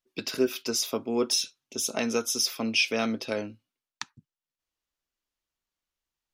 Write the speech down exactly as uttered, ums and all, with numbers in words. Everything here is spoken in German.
betrifft das Verbot des Einsatzes von Schwermetallen.